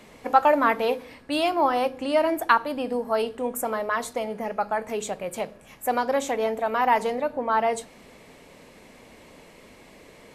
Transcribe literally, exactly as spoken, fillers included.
ધરપકડ માટે પીએમઓએ ક્લિયરન્સ આપી દીધું હોય ટૂંક સમયમાં જ તેની ધરપકડ થઈ શકે છે. સમગ્ર ષડયંત્રમાં રાજેન્દ્ર કુમાર જ